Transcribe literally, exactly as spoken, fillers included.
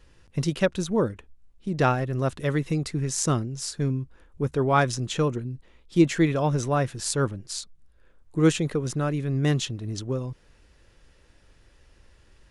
And he kept his word. He died and left everything to his sons, whom, with their wives and children, he had treated all his life as servants. Grushenka was not even mentioned in his will.